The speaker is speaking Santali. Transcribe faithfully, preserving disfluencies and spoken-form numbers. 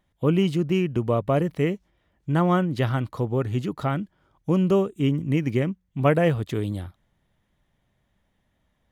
ᱚᱞᱤ ᱡᱩᱫᱤ ᱰᱩᱵᱟᱹ ᱵᱟᱨᱮᱛᱮ ᱱᱟᱣᱟᱱ ᱡᱟᱦᱟᱱ ᱠᱷᱚᱵᱚᱨ ᱦᱤᱡᱩᱜ ᱠᱷᱟᱱ ᱩᱱᱫᱚ ᱤᱧ ᱱᱤᱛᱜᱮᱢ ᱵᱟᱰᱟᱭ ᱦᱚᱪᱚᱭᱤᱧᱟ